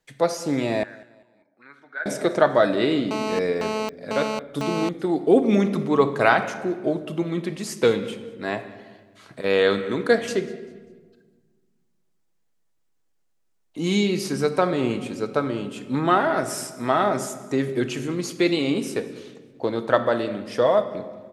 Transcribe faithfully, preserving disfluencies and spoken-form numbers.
Tipo assim, eh, nos lugares que eu trabalhei, eh, era tudo muito ou muito burocrático ou tudo muito distante, né. Eh, eu nunca che Isso, exatamente, exatamente. Mas mas teve eu tive uma experiência quando eu trabalhei num shopping